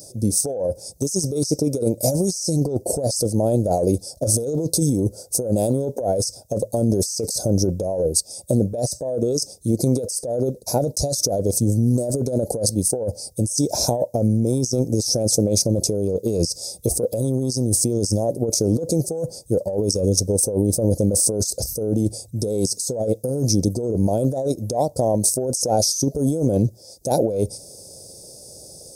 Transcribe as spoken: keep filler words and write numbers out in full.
before. This is basically getting every single quest of Mindvalley available to you for an annual price of under six hundred dollars. And the best part is you can get started, have a test drive if you've never done a quest before, and see how amazing this transformational material is. If for any reason you feel is not what you're looking for, you're always eligible for a refund within the first thirty days. So I urge you to go to mindvalley.com forward slash superhuman. That way